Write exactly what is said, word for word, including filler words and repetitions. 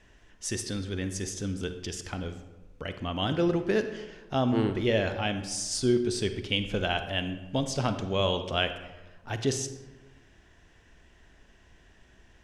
systems within systems that just kind of break my mind a little bit. Um, mm. But yeah, I'm super, super keen for that. And Monster Hunter World, like, I just,